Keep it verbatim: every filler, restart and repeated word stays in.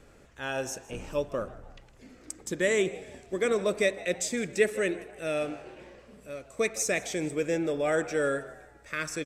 as a helper. Today, we're going to look at, at two different um, uh, quick sections within the larger passage